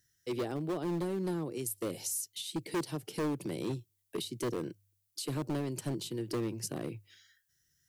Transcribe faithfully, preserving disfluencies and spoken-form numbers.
Yeah, and what I know now is this. She could have killed me, but she didn't. She had no intention of doing so.